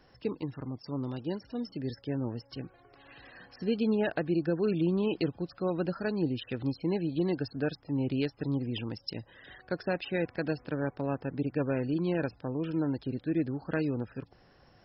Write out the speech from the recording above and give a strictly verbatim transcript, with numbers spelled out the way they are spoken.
информационным агентством «Сибирские новости». Сведения о береговой линии Иркутского водохранилища внесены в Единый государственный реестр недвижимости. Как сообщает кадастровая палата, береговая линия расположена на территории двух районов Иркутска.